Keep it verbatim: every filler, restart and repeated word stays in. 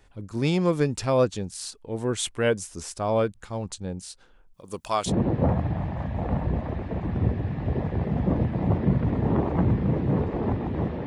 A gleam of intelligence overspreads the stolid countenance of the Pasha.